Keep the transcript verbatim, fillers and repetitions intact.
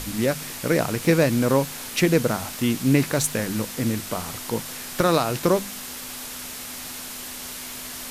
famiglia reale che vennero celebrati nel castello e nel parco. Tra l'altro